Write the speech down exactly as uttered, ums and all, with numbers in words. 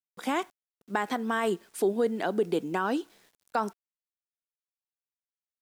khác. Bà Thanh Mai, phụ huynh ở Bình Định nói, con